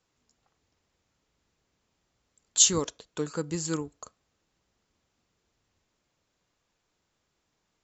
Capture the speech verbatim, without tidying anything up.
черт только без рук